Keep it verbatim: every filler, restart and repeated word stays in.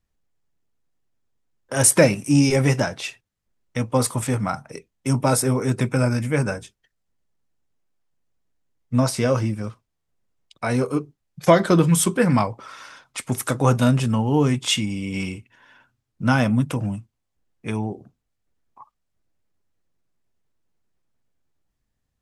Ah, se tem, e é verdade. Eu posso confirmar. Eu passo, eu, eu tenho pesadelo de verdade. Nossa, e é horrível. Aí eu, eu, fora que eu durmo super mal. Tipo, ficar acordando de noite. e- Não, é muito ruim. Eu.